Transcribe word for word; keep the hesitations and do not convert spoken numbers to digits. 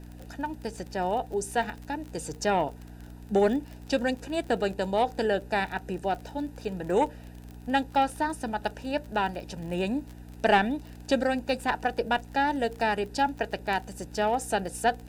ក្នុងទេសចរឧស្សាហកម្មទេសចរ4ជំរុញគ្នាទៅវិញទៅមកទៅលើការអភិវឌ្ឍធនធានមនុស្សនិងកសាងសមត្ថភាពដល់អ្នកជំនាញ5ជំរុញកិច្ចសហប្រតិបត្តិការលើការរៀបចំព្រឹត្តិការណ៍ទេសចរសន្និសីទ